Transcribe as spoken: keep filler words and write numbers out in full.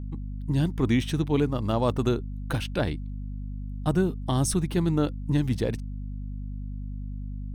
ഞാൻ പ്രതീക്ഷിച്ചതുപോലെ നന്നാവാത്തത് കഷ്ടായി. അത് ആസ്വദിക്കാമെന്ന് ഞാൻ വിചാരി